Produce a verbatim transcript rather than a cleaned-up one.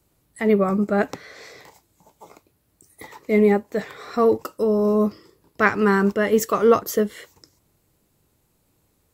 anyone, but they only had the Hulk or Batman, but he's got lots of